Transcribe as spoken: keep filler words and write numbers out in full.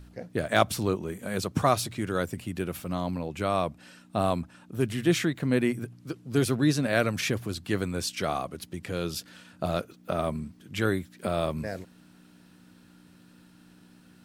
Okay. Yeah, absolutely. As a prosecutor, I think he did a phenomenal job. Um, the Judiciary Committee, th- th- there's a reason Adam Schiff was given this job. It's because uh, um, Jerry um,